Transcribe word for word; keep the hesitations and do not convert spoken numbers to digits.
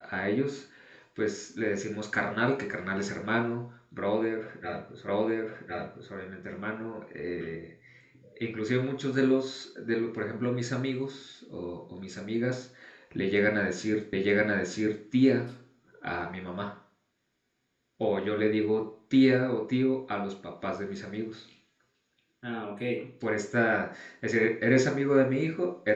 a ellos, pues le decimos carnal, que carnal es hermano, brother, ah, pues brother, ah, pues obviamente hermano. Eh, inclusive muchos de los, de lo- por ejemplo, mis amigos o, o mis amigas le llegan a decir, le llegan a decir tía a mi mamá. O yo le digo tía o tío a los papás de mis amigos. Ah, ok. Por esta, es decir, eres amigo de mi hijo,